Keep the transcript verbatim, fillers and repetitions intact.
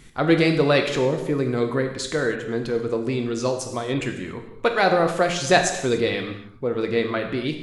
I regained the lakeshore, feeling no great discouragement over the lean results of my interview, but rather a fresh zest for the game, whatever the game might be.